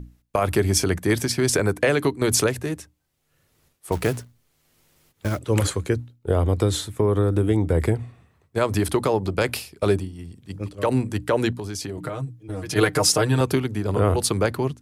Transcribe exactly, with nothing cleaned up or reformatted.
paar keer geselecteerd is geweest en het eigenlijk ook nooit slecht deed? Fouquet. Ja, Thomas Fouquet. Ja, maar dat is voor de wingback, hè? Ja, want die heeft ook al op de back... Allee, die, die, die, kan, die kan die positie ook aan. Ja. Een beetje gelijk Kastanje natuurlijk, die dan ook plots een back wordt.